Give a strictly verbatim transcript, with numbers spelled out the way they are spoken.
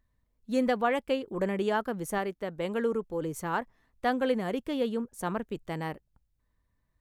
இந்த வழக்கை உடனடியாக விசாரித்த பெங்களூரு போலீசார் தங்களின் அறிக்கையையும் சமர்ப்பித்தனர்.